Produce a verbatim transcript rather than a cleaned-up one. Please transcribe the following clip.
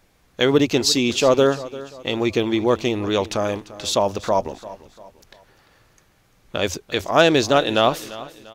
Everybody can see each other, and we can be working in real time to solve the problem. Now, if, if I am is not enough,